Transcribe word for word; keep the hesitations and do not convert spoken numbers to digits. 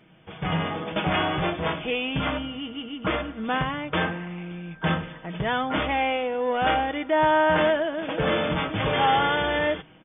He's my guy. I don't care what he does.